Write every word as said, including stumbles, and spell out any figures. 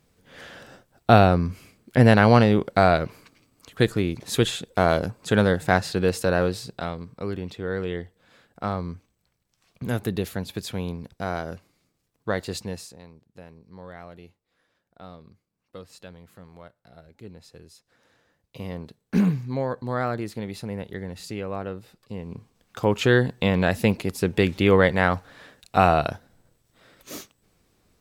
Um, and then I want to uh, quickly switch uh, to another facet of this that I was um, alluding to earlier, um, of the difference between uh, righteousness and then morality, um, both stemming from what uh, goodness is. And mor- morality is going to be something that you're going to see a lot of in culture, and I think it's a big deal right now. Uh,